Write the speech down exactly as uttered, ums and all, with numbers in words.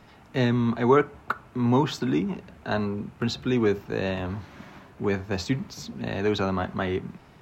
Um, I work mostly and principally with um, with uh, students. Uh, those are my, my